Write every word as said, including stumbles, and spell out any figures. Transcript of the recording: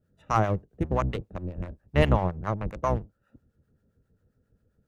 child ที่แปลว่าเด็กทำเนี่ยนะแน่นอนนะครับมันก็ต้อง